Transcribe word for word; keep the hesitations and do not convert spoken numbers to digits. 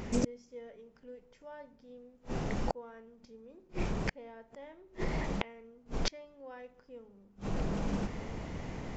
This year include Chua Gim Guan Jimmy, Claire Tham, and Cheng Wai Keung.